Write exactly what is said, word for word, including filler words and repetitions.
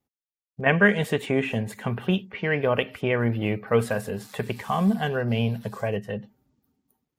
Member institutions complete periodic peer review processes to become and remain accredited.